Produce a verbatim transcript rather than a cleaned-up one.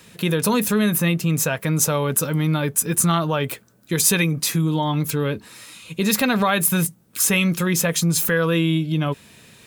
Either it's only three minutes and eighteen seconds, so it's I mean it's it's not like you're sitting too long through it. It just kind of rides the same three sections fairly, you know,